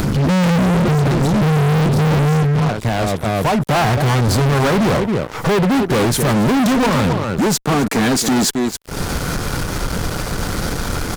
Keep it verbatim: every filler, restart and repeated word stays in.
Podcast of Fight Back on Zoomer Radio. Heard weekdays from noon to one. This podcast is